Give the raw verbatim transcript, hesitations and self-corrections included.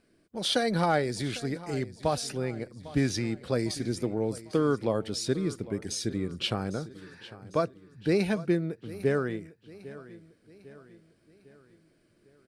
Well, Shanghai is usually a bustling, busy place. It is the world's third largest city, is the biggest city in China. But they have been very, very